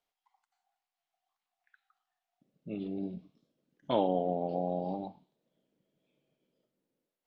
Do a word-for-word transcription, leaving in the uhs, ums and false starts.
อืมอ๋อ